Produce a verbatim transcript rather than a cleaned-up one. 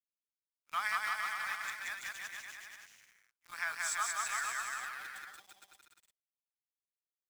But I have nothing against you. You have something